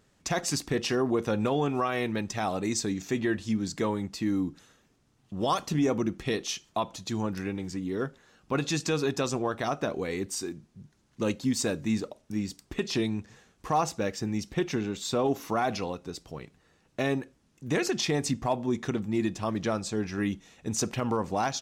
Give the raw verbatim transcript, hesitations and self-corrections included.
Texas pitcher with a Nolan Ryan mentality, so you figured he was going to want to be able to pitch up to two hundred innings a year, but it just does it doesn't work out that way. It's like you said, these these pitching prospects and these pitchers are so fragile at this point. And there's a chance he probably could have needed Tommy John surgery in September of last